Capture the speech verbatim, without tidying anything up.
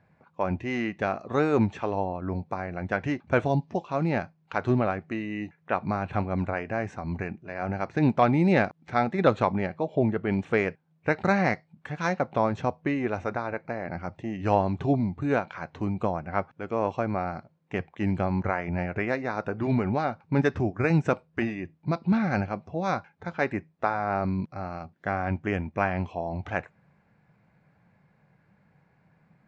ก่อนที่จะเริ่มชะลอลงไปหลังจากที่แพลตฟอร์มพวกเขาเนี่ยขาดทุนมาหลายปีกลับมาทำกำไรได้สำเร็จแล้วนะครับซึ่งตอนนี้เนี่ยทาง TikTok Shop เนี่ยก็คงจะเป็นเฟสแรกๆคล้ายๆกับตอน Shopee Lazada แรกๆนะครับที่ยอมทุ่มเพื่อขาดทุนก่อนนะครับแล้วก็ค่อยมาเก็บกินกำไรในระยะยาวแต่ดูเหมือนว่ามันจะถูกเร่งสปีดมากๆนะครับเพราะว่าถ้าใครติดตามการเปลี่ยนแปลงของแพลต